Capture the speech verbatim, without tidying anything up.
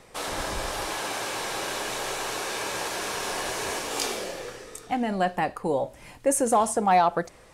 And then let that cool. This is also my opportunity